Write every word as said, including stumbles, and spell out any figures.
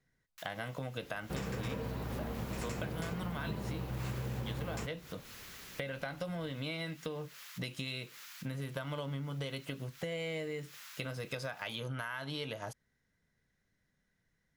hagan como que tanto ruido. O sea, son personas normales, sí, yo se lo acepto. Pero tanto movimiento de que necesitamos los mismos derechos que ustedes, que no sé qué, o sea, a ellos nadie les hace